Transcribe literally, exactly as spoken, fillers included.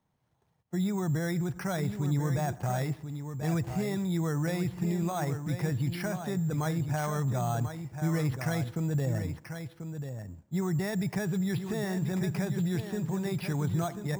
For you were buried with Christ when you were baptized, and with him you were raised to new life because you trusted the mighty power of God who raised Christ from the dead. You were dead because of your sins, and because of your sinful nature was not yet